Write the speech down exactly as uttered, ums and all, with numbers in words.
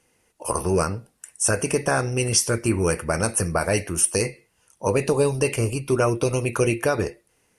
Orduan, zatiketa administratiboek banatzen bagaituzte, hobeto geundeke egitura autonomikorik gabe?